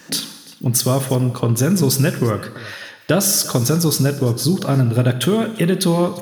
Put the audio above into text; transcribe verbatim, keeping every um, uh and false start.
Und zwar von Consensus Network. Das Consensus Network sucht einen Redakteur, Editor,